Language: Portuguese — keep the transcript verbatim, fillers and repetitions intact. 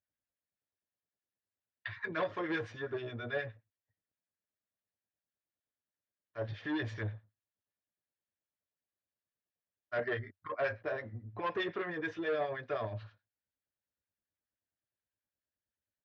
Não foi vencido ainda, né? Tá difícil? Ok, é, tá, conta aí pra mim desse leão, então.